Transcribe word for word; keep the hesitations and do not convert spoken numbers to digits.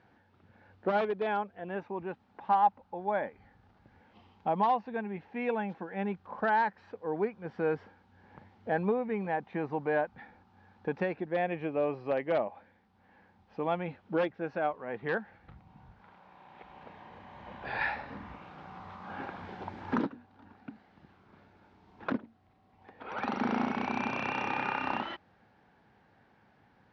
drive it down, and this will just pop away. I'm also going to be feeling for any cracks or weaknesses and moving that chisel bit to take advantage of those as I go. So let me break this out right here.